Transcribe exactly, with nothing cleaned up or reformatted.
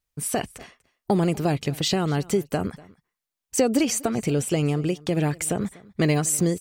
sätt, om man inte verkligen förtjänar titeln. Så jag dristar mig till att slänga en blick över axeln medan jag smiter